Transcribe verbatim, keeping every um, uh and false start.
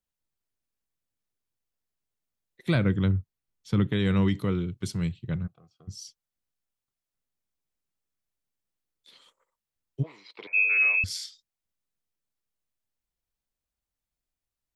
Claro, claro. Solo que yo no ubico el peso mexicano, entonces. Uf, tres monedas.